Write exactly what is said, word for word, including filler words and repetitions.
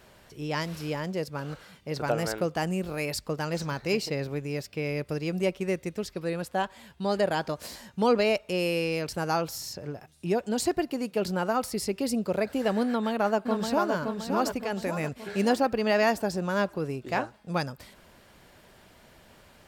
I anys i anys es van, es van escoltant i reescoltant les mateixes. Vull dir, és que podríem dir aquí de títols que podríem estar molt de rato. Molt bé, eh, els Nadals... Jo no sé per què dic els Nadals, si sé que és incorrecte i damunt no m'agrada com no sona. Com no estic entenent. I no és la primera vegada esta setmana que ho dic, eh? Ja. Bueno,